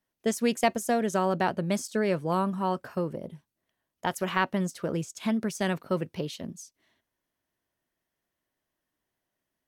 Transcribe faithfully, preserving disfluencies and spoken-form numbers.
This week's episode is all about the mystery of long-haul COVID. That's what happens to at least ten percent of COVID patients.